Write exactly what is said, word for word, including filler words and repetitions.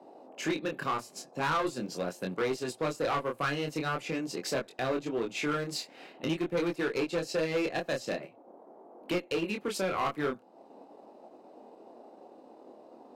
Treatment costs thousands less than braces, plus they offer financing options, accept eligible insurance, and you can pay with your H S A, F S A. Get eighty percent off your